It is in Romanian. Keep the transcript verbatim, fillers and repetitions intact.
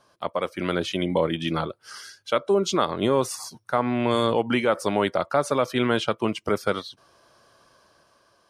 apară filmele și în limba originală. Și atunci, na, eu sunt cam obligat să mă uit acasă la filme și atunci prefer